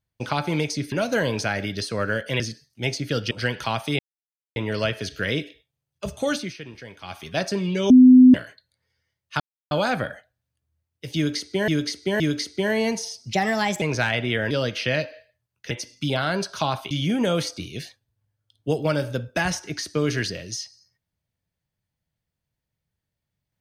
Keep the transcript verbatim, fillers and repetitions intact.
coffee makes you feel another anxiety disorder and it makes you feel drink coffee and your life is great, of course you shouldn't drink coffee. That's a no-brainer. However, if you experience, you experience, you experience generalized anxiety or feel like shit, it's beyond coffee. Do you know, Steve, what one of the best exposures is?